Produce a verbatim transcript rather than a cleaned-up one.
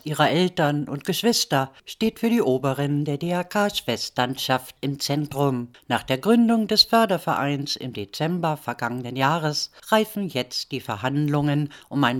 ihrer Eltern und Geschwister steht für die Oberin der D H K-Schwesternschaft im Zentrum. Nach der Gründung des Fördervereins im Dezember vergangenen Jahres reifen jetzt die Verhandlungen um ein